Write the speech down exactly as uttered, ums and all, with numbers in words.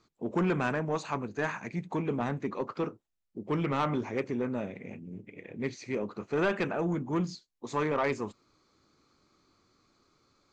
وكل ما هنام واصحى مرتاح اكيد كل ما هنتج اكتر، وكل ما هعمل الحاجات اللي انا يعني نفسي فيها اكتر. فده كان اول جولز قصير عايز اوصل